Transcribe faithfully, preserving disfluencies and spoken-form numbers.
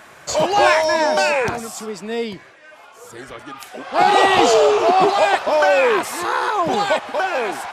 Oh, mass. Going up to his knee. Seems like getting... There it is! Black mass! Black mass!